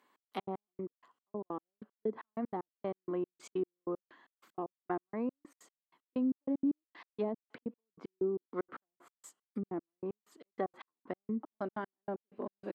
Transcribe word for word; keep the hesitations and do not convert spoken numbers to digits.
and a lot of the time that can lead to false memories being put in you. Yes, people do repress memories. It does happen all the time. I know people have